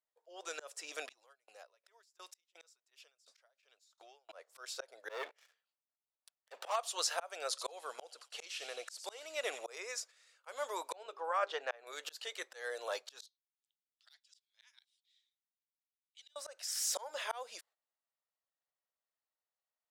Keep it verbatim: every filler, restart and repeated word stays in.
old enough to even be learning that. Like, they were still teaching us addition and subtraction in school, in like first, second grade. And Pops was having us go over multiplication and explaining it in ways. I remember we would go in the garage at night and we would just kick it there and like just practice math. And it was like somehow he